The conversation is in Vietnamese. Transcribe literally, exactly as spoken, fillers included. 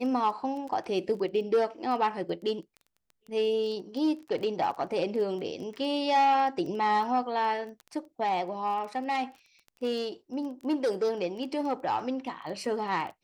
nhưng mà họ không có thể tự quyết định được, nhưng mà bạn phải quyết định. Thì cái quyết định đó có thể ảnh hưởng đến cái uh, tính mạng hoặc là sức khỏe của họ sau này. Thì mình mình tưởng tượng đến cái trường hợp đó mình khá là sợ hãi.